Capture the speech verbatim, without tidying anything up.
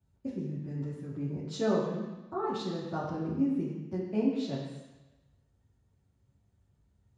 If you had been disobedient children, I should have felt uneasy and anxious.